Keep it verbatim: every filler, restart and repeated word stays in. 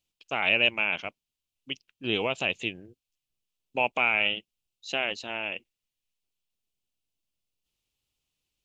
สายอะไรมาครับวิหรือว่าสายศิลป์มปลายใช่ใช่